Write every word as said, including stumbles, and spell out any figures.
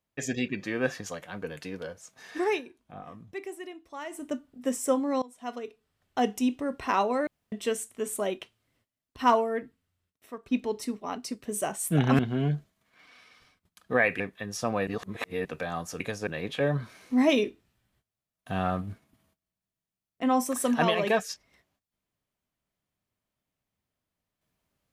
is that he could do this. He's like, I'm gonna do this. Right. Um, because it implies that the the Silmarils have like a deeper power than just this like power for people to want to possess them. Mm-hmm. Right. In some way, they'll hit the balance because of nature. Right. Um. And also somehow, I mean, I like, guess.